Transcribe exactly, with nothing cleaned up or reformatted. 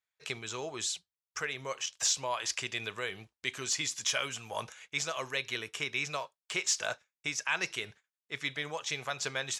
Anakin was always pretty much the smartest kid in the room because he's the chosen one. He's not a regular kid. He's not Kitster. He's Anakin. If you'd been watching Phantom Menace